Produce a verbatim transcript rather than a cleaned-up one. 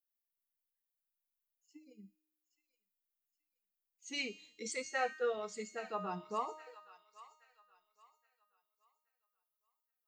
Sì, sì, e sei stato, sei stato a Bangkok?